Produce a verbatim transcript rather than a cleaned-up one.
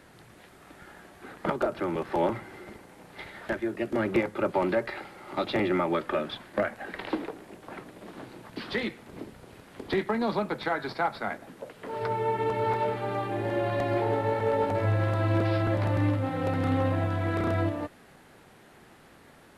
I've got through them before. Now, if you'll get my gear put up on deck, I'll change in my work clothes. Right. Chief! Chief, bring those limpet charges topside.